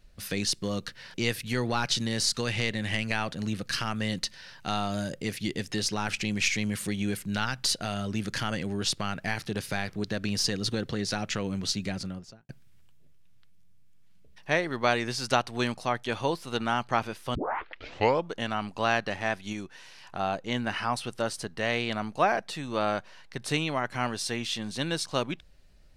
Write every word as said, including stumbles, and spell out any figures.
Facebook. If you're watching this, go ahead and hang out and leave a comment uh, if you if this live stream is streaming for you. If not, uh, leave a comment and we'll respond after the fact. With that being said, let's go ahead and play this outro and we'll see you guys on the other side. Hey everybody, this is Doctor William Clark, your host of the Nonprofit Fund Club, and I'm glad to have you uh, in the house with us today, and I'm glad to uh, continue our conversations in this club. We